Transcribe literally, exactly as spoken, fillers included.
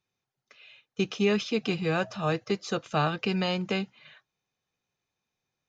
Die Kirche gehört heute zur Pfarrgemeinde